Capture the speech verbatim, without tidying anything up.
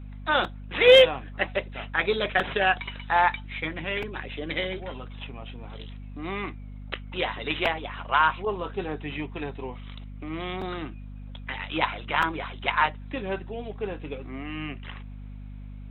اه زين. اقول لك هسه آه شنو هي مع شنو هي؟ والله تشي ما شنو عارف. امم يا هلجة يا حراح. والله كلها تجي وكلها تروح. امم يا هالقام يا هالقعد. كلها تقوم وكلها تقعد. امم